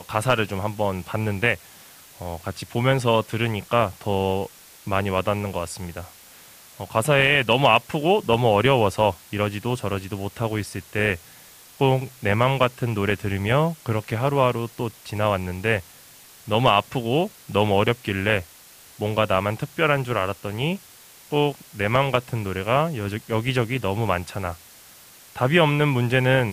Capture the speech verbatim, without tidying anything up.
가사를 좀 한번 봤는데 어, 같이 보면서 들으니까 더 많이 와닿는 것 같습니다. 어, 가사에 너무 아프고 너무 어려워서 이러지도 저러지도 못하고 있을 때 꼭 내 맘 같은 노래 들으며 그렇게 하루하루 또 지나왔는데 너무 아프고 너무 어렵길래 뭔가 나만 특별한 줄 알았더니 꼭 내 맘 같은 노래가 여, 여기저기 너무 많잖아. 답이 없는 문제는